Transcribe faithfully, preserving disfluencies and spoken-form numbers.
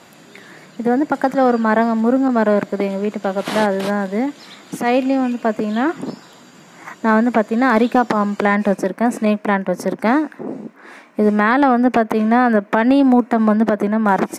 இது வந்து பக்கத்தில் ஒரு மரம் முருங்கை மரம் இருக்குது எங்கள் வீட்டு பக்கத்தில், அதுதான் அது. சைட்லேயும் வந்து பார்த்திங்கன்னா நான் வந்து பார்த்திங்கன்னா அரிக்கா பாம் பிளான்ட் வச்சுருக்கேன், ஸ்னேக் பிளான்ட் வச்சுருக்கேன். இது மேலே வந்து பார்த்திங்கன்னா அந்த பனி மூட்டம் வந்து பார்த்திங்கன்னா மறைச்சி